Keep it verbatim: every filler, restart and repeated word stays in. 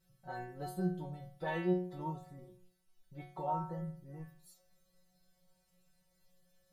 and listen to me very closely. We call them lifts.